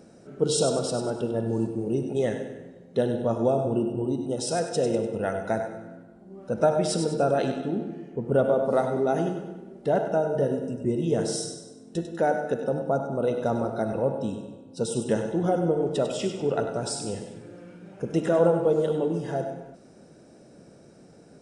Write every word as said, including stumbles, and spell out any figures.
bersama-sama dengan murid-muridnya, dan bahwa murid-muridnya saja yang berangkat. Tetapi sementara itu beberapa perahu lain datang dari Tiberias, dekat ke tempat mereka makan roti, sesudah Tuhan mengucap syukur atasnya. Ketika orang banyak melihat